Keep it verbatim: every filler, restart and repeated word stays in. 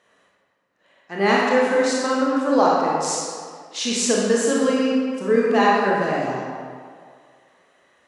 And after a first moment of reluctance, she submissively threw back her veil.